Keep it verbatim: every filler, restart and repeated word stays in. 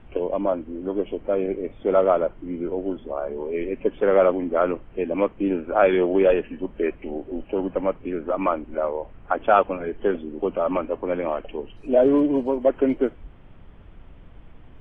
so amanzi lokho eswelakala sibili okuzwayo ethethelakala kunjalo lama-bills ayo kuya esizubhedu uthola ukuthi ama-bills amanzi lawo atshaya khona phezulu kodwa amanzi akhona lengawatholi yayo baqinisesa